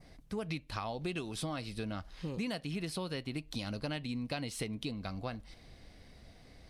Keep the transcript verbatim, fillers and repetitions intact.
拄啊日头要落山的时阵啊，你若伫迄个所在伫咧行，就敢若人间的仙境共款。